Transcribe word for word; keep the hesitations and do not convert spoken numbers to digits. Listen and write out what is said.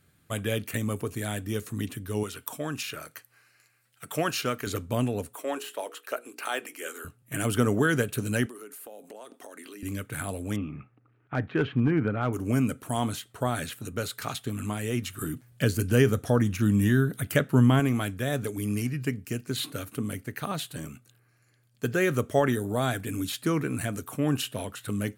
my dad came up with the idea for me to go as a corn shuck. A corn shuck is a bundle of corn stalks cut and tied together, and I was going to wear that to the neighborhood fall block party leading up to Halloween. I just knew that I would win the promised prize for the best costume in my age group. As the day of the party drew near, I kept reminding my dad that we needed to get the stuff to make the costume. The day of the party arrived, and we still didn't have the corn stalks to make